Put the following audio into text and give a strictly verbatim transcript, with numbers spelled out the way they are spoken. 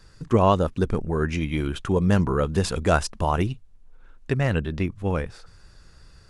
Withdraw the flippant words you use to a member of this august body," demanded a deep voice.